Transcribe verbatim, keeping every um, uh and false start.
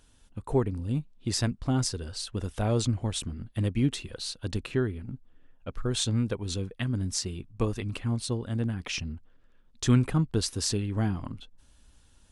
Accordingly, he sent Placidus with a thousand horsemen, and Ebutius, a decurion, a person that was of eminency both in counsel and in action, to encompass the city round.